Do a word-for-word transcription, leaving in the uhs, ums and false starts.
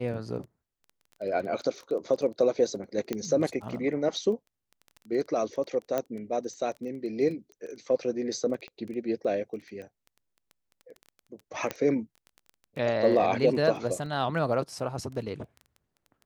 ايوه بالظبط. يعني اكتر فك- فتره بتطلع فيها سمك، لكن السمك سبحان الله. الكبير نفسه بيطلع الفتره بتاعت من بعد الساعه اتنين بالليل، الفتره دي اللي السمك الكبير بيطلع ياكل فيها حرفيا، آه بتطلع الليل احجام ده، بس تحفه. انا عمري ما جربت الصراحه اصطاد الليل.